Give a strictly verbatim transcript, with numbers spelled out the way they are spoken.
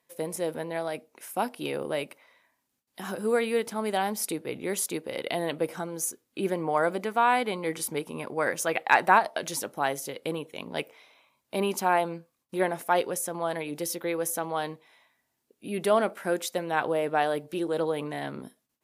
offensive, and they're like, fuck you. Like, who are you to tell me that I'm stupid? You're stupid. And it becomes even more of a divide, and you're just making it worse. Like, I, that just applies to anything. Like, anytime you're in a fight with someone or you disagree with someone, you don't approach them that way by, like, belittling them